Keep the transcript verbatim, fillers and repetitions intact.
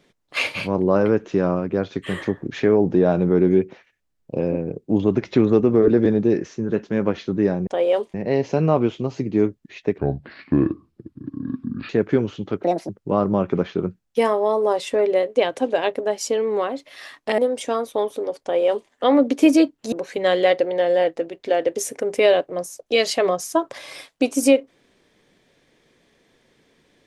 Vallahi evet ya, gerçekten çok şey oldu yani, böyle bir e, uzadıkça uzadı, böyle beni de sinir etmeye başladı yani. Dayım. E sen ne yapıyorsun? Nasıl gidiyor? İşte Kamp işte şey yapıyor musun? Takılıyor musun? Var mı arkadaşların? Ya vallahi şöyle ya, tabii arkadaşlarım var. Benim şu an son sınıftayım. Ama bitecek gibi bu finallerde, minallerde, bütlerde bir sıkıntı yaratmaz, yaşamazsam bitecek